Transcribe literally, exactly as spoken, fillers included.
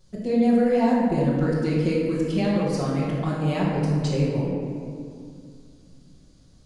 But there never had been a birthday cake with candles on it on the Appleton table.